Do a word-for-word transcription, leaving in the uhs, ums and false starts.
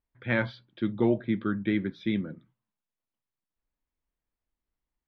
Pass to goalkeeper David Seaman.